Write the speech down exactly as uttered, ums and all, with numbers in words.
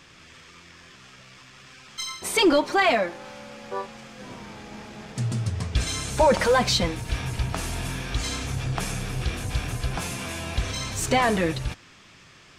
Single player. Ford collection. Standard.